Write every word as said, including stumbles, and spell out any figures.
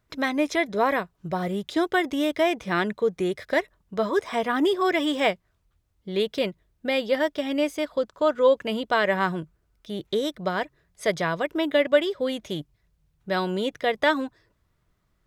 Manager द्वारा बारीकियों पर दिए गए ध्यान को देख कर बहुत हैरानी हो रही है, लेकिन मैं यह कहने से खुद को रोक नहीं पा रहा हूँ कि एक बार सजावट में गड़बड़ी हुई थी। मैं उम्मीद करता हूँ